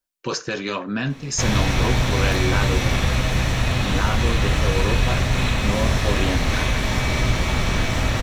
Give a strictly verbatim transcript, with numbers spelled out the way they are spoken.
Posteriormente se nombró por el lado lado de Europa nororiental.